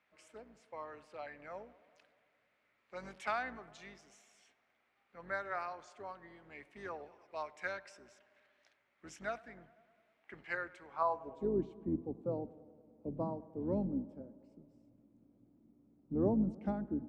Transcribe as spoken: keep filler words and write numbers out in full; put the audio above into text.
As far as I know, from the time of Jesus, no matter how strongly you may feel about taxes, was nothing compared to how the Jewish people felt about the Roman taxes. The Romans conquered